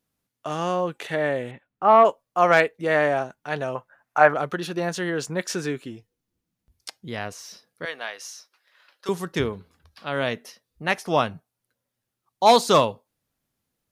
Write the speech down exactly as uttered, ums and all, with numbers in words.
Okay. Oh, alright. Yeah, yeah, yeah, I know. I'm I'm pretty sure the answer here is Nick Suzuki. Yes. Very nice. Two for two. All right. Next one. Also,